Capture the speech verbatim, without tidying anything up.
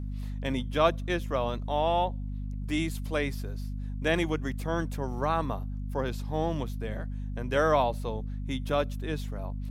and he judged Israel in all these places. Then he would return to Ramah, for his home was there, and there also he judged Israel.